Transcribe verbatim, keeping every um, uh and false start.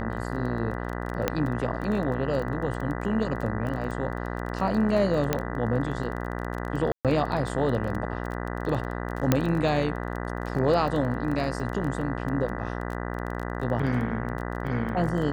你是呃印度教，因为我觉得如果从宗教的本源来说，它应该要说我们就是，就说我们要爱所有的人吧，对吧？我们应该普罗大众应该是众生平等吧，对吧？嗯嗯。但是